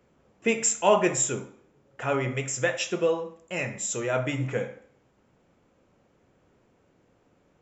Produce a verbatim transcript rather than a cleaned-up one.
Pig's Organ Soup, Curry Mixed Vegetable and Soya Beancurd